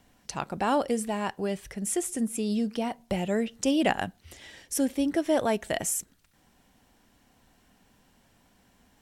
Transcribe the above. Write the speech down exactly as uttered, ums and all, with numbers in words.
talk about is that with consistency, you get better data. So think of it like this.